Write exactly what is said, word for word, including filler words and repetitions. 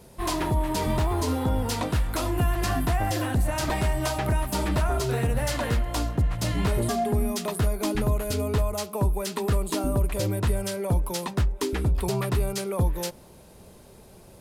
Con ganas de lanzarme en lo profundo, perderme. Un beso tuyo pa' este calor, el olor a coco en tu bronceador que me tiene loco. Tú me tienes loco.